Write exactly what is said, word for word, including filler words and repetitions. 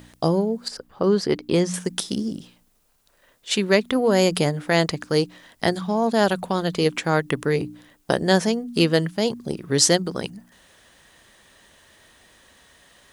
Oh, suppose it is the key. She raked away again frantically and hauled out a quantity of charred debris, but nothing even faintly resembling